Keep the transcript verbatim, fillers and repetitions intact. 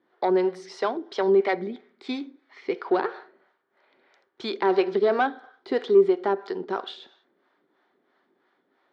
on a une discussion, puis on établit qui fait quoi, puis avec vraiment toutes les étapes d'une tâche.